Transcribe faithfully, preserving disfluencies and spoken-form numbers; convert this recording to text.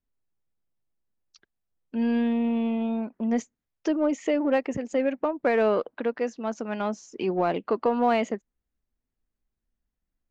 Mm, no estoy muy segura que es el Cyberpunk, pero creo que es más o menos igual. Co- ¿Cómo es el?